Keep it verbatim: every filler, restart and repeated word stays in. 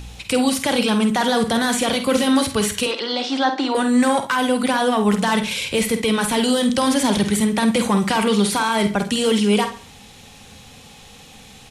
que busca reglamentar la eutanasia. Recordemos pues que el legislativo no ha logrado abordar este tema. Saludo entonces al representante Juan Carlos Lozada del Partido Liberal.